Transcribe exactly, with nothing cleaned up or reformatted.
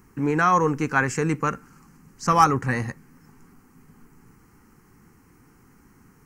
मीना और उनकी कार्यशैली पर सवाल उठ रहे हैं।